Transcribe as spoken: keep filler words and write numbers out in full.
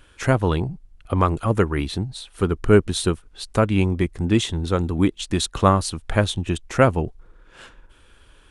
traveling, among other reasons, for the purpose of studying the conditions under which this class of passengers travel,